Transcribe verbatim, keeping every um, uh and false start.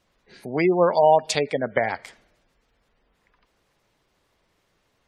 We were all taken aback.